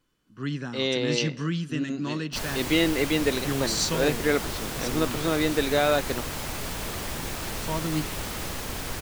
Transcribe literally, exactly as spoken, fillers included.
Breathe out. Eh, and as you breathe in, acknowledge that es bien, es bien delgada. Bueno, voy a describir a la persona. Es una persona bien delgada que no. Father, we